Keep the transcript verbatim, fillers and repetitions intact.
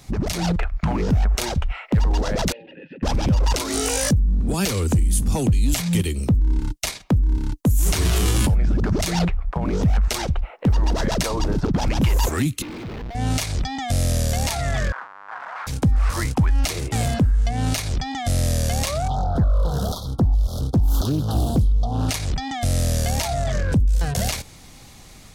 Why are these ponies getting freaky? Ponies like a freak, ponies like a freak. Everywhere I go, there's a pony get freaky. Freak with me. Freaky.